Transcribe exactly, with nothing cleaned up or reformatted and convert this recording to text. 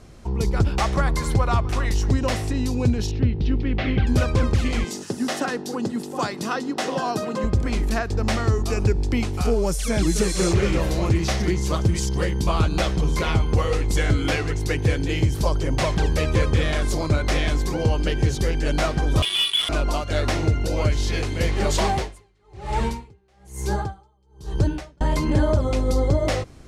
I practice what I preach. We don't see you in the street. You be beating up them keys. You type when you fight. How you blog when you beef? Had the murder the beat for a sense. We take a lead on these streets. Watch me scrape my knuckles. Got words and lyrics. Make your knees fucking buckle. Make you dance on a dance floor. Make you scrape your knuckles. About that rude boy shit. Make your buckle. So, but nobody knows.